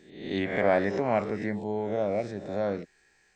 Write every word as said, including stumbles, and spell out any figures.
Y te vale tomar tu tiempo graduarse, tú sabes.